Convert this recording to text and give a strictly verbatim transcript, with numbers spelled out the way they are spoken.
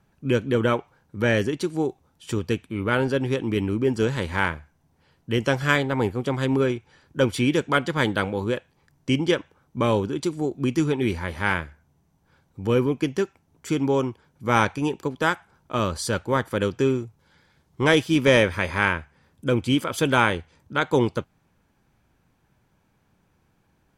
được điều động về giữ chức vụ Chủ tịch Ủy ban nhân dân huyện miền núi biên giới Hải Hà. Đến tháng hai năm hai nghìn không trăm hai mươi, đồng chí được Ban chấp hành Đảng bộ huyện tín nhiệm bầu giữ chức vụ Bí thư huyện ủy Hải Hà. Với vốn kiến thức, chuyên môn và kinh nghiệm công tác ở Sở Kế hoạch và Đầu tư, ngay khi về Hải Hà, đồng chí Phạm Xuân Đài đã cùng tập